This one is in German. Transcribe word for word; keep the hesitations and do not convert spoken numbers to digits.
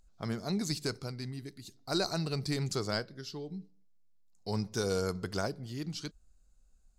haben im Angesicht der Pandemie wirklich alle anderen Themen zur Seite geschoben und äh, begleiten jeden Schritt